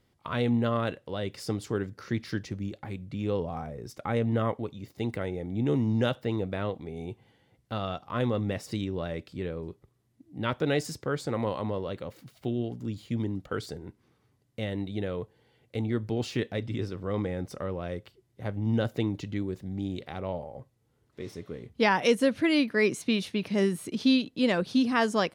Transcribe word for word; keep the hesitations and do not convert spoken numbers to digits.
I am not like some sort of creature to be idealized. I am not what you think I am. You know nothing about me. Uh, I'm a messy, like, you know, not the nicest person. I'm a, I'm a, like a fully human person. And, you know, and your bullshit ideas of romance are like, have nothing to do with me at all, basically. Yeah, it's a pretty great speech because he, you know, he has like